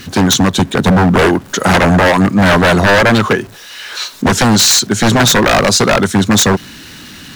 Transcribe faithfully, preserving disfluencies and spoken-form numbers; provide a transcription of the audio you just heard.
Ting som jag tycker att jag borde ha gjort häromdagen när jag väl har energi. Det finns, det finns massor att lära sig där. Det finns massor